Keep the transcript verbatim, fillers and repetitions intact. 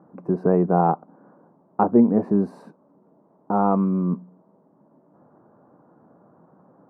to say that I think this is um,